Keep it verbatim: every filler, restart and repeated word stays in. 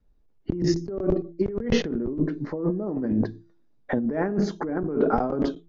He stood irresolute for a moment, and then scrambled out